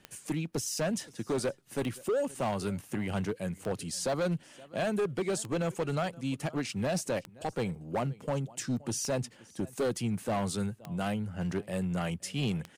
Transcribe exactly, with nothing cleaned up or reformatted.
three percent to close at thirty-four thousand three hundred forty-seven. And the biggest winner for the night, the tech-rich Nasdaq, popping one point two percent to thirteen thousand nine hundred nineteen.